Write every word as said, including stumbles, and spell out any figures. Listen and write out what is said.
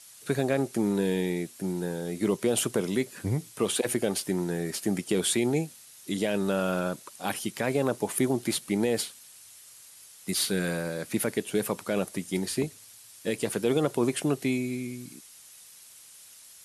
που είχαν κάνει την, την European Super League mm-hmm. προσέφηκαν στην, στην δικαιοσύνη για να, αρχικά για να αποφύγουν τις ποινές της FIFA και της UEFA που κάνουν αυτή την κίνηση και αφετέρου για να αποδείξουν ότι